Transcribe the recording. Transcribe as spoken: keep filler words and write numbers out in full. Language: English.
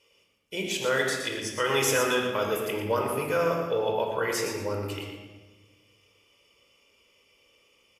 Each note is only sounded by lifting one finger or operating one key.